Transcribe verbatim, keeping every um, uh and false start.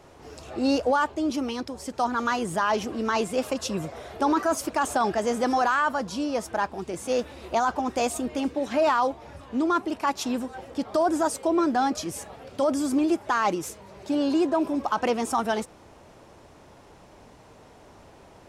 E o atendimento se torna mais ágil e mais efetivo. Então, uma classificação que às vezes demorava dias para acontecer, ela acontece em tempo real, num aplicativo que todas as comandantes, todos os militares que lidam com a prevenção à violência